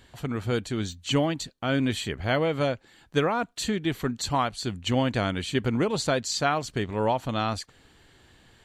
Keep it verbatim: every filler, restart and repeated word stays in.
often referred to as joint ownership. However, there are two different types of joint ownership, and real estate salespeople are often asked,